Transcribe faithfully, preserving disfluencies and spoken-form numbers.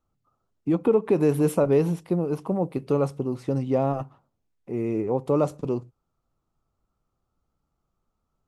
Yo creo que desde esa vez es que no- es como que todas las producciones ya, eh, o todas las producciones